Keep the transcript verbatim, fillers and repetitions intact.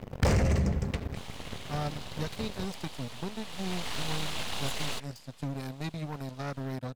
Um, Yaqeen Institute. When did you join Yaqeen Institute, and maybe you want to elaborate on